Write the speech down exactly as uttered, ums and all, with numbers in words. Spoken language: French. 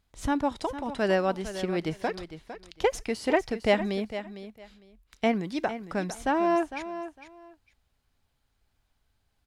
C'est important pour toi d'avoir des stylos et des feutres. Qu'est-ce que cela te permet? Elle me dit, bah, comme ça,